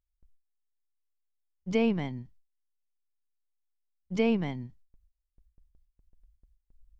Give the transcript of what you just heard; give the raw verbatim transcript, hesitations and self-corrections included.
Damon, Damon.